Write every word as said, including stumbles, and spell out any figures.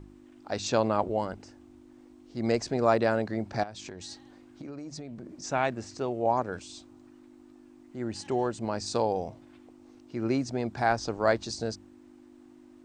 I shall not want. He makes me lie down in green pastures. He leads me beside the still waters. He restores my soul. He leads me in paths of righteousness